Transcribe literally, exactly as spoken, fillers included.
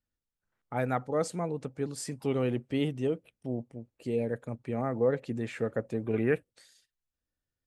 Aí na próxima luta pelo cinturão ele perdeu, que, pro, pro que era campeão agora, que deixou a categoria.